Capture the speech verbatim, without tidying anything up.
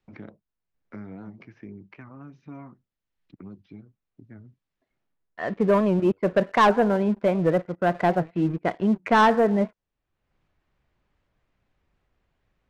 Anche, eh, anche se in casa, una gerarchica. Eh, ti do un indizio, per casa non intendere proprio la casa fisica, in casa nel